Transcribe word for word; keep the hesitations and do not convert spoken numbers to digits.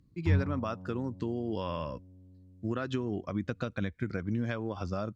की अगर मैं बात करूं तो आ, पूरा जो अभी तक का कलेक्टेड रेवेन्यू है वो हजार